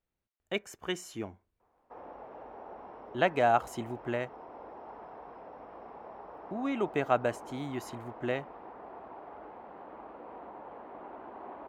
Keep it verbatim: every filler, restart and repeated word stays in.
Expression. La gare, s'il vous plaît. Où est l'Opéra Bastille, s'il vous plaît?